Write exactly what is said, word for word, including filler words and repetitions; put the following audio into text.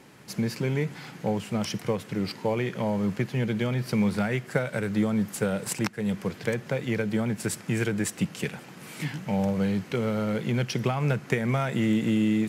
smislili. Ovo su naši prostori u školi. U pitanju radionica mozaika, radionica slikanja portreta i radionica izrade stikera. Inače, glavna tema i